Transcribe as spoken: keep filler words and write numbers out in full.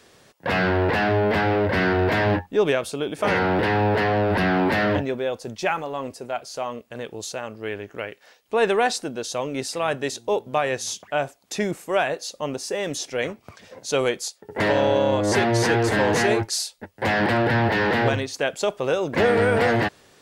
you'll be absolutely fine. And you'll be able to jam along to that song and it will sound really great. Play the rest of the song, you slide this up by a, uh, two frets on the same string. So it's four, six, six, four, six. When it steps up a little, girl,